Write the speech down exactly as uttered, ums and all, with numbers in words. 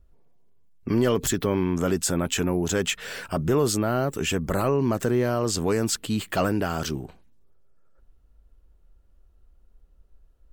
Měl přitom velice nadšenou řeč a bylo znát, že bral materiál z vojenských kalendářů.